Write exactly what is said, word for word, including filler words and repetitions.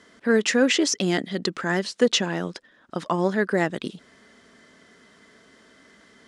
Her atrocious aunt had deprived the child of all her gravity.